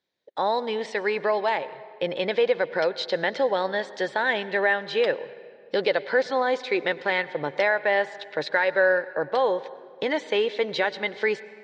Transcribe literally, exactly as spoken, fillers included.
All new Cerebral Way, an innovative approach to mental wellness designed around you. You'll get a personalized treatment plan from a therapist, prescriber, or both in a safe and judgment-free